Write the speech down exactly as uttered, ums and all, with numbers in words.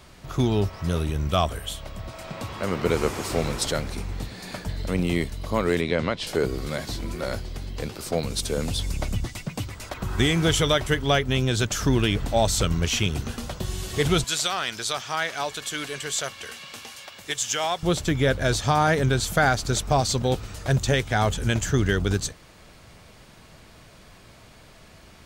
cool million dollars. I'm a bit of a performance junkie. I mean, you can't really go much further than that in, uh, in performance terms. The English Electric Lightning is a truly awesome machine. It was designed as a high-altitude interceptor. Its job was to get as high and as fast as possible and take out an intruder with its